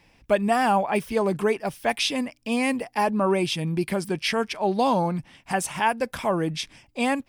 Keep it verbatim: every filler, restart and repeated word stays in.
But now I feel a great affection and admiration because the church alone has had the courage and